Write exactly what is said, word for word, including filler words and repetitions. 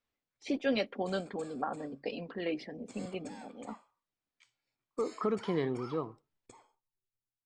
시중에 돈은 돈이 많으니까 인플레이션이 생기는 거네요. 그, 그렇게 되는 거죠.